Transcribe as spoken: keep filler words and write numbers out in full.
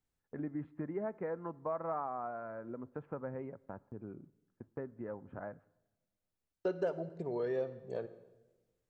اللي بيشتريها كأنه اتبرع لمستشفى بهية بتاعت الستات دي، او مش عارف. تصدق ممكن، وهي يعني